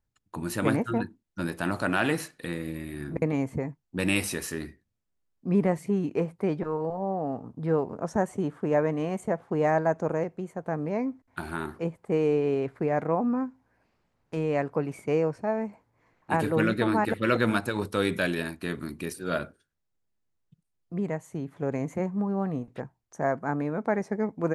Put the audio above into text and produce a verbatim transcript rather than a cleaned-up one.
¿Cómo se llama esto? Venecia, ¿Dónde, dónde están los canales? Eh, Venecia. Venecia, sí. Mira, sí, este, yo, yo, o sea, sí, fui a Venecia, fui a la Torre de Pisa también, Ajá. este, fui a Roma, eh, al Coliseo, ¿sabes? ¿Y Ah, qué lo fue lo único que, qué malo fue es lo que que, más te gustó de Italia? ¿Qué, qué ciudad? mira, sí, Florencia es muy bonita. O sea, a mí me pareció que